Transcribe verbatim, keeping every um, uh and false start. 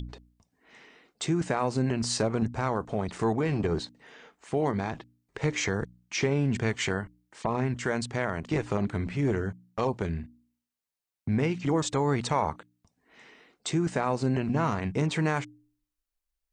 two thousand seven PowerPoint for Windows. Format, picture, change picture, find transparent GIF on computer, open. Make your story talk. two thousand nine International